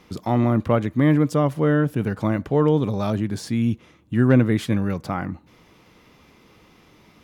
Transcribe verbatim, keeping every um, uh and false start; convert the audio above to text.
It's online project management software through their client portal that allows you to see your renovation in real time.